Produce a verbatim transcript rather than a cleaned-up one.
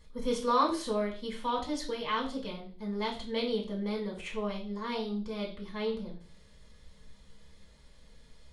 With his long sword he fought his way out again and left many of the men of Troy lying dead behind him.